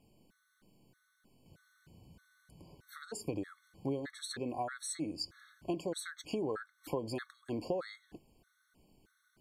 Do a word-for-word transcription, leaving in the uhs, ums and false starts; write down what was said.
For this video, we are interested in R F Cs. Enter a search keyword, for example, employee.